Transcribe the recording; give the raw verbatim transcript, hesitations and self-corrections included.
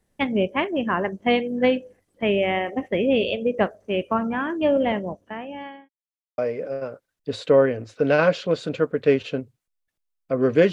ngành nghề khác thì họ làm thêm đi, thì à, bác sĩ thì em đi trực thì coi nó như là một cái uh... by uh, historians. The nationalist interpretation, a revision